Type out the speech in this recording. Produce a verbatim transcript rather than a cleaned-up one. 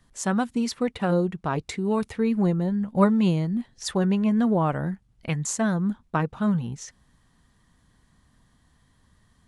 Some of these were towed by two or three women or men swimming in the water, and some by ponies.